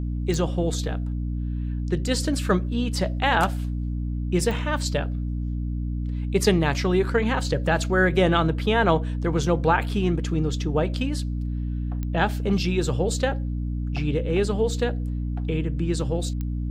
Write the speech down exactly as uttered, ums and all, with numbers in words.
is a whole step. The distance from E to F is a half step. It's a naturally occurring half step. That's where, again, on the piano, there was no black key in between those two white keys. F and G is a whole step. G to A is a whole step. A to B is a whole step.